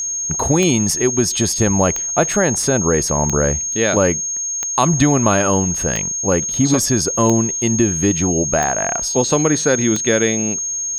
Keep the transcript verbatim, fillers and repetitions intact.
In Queens, it was just him like, I transcend race, hombre. Yeah. Like, I'm doing my own thing. Like, he so, was his own individual badass. Well, somebody said he was getting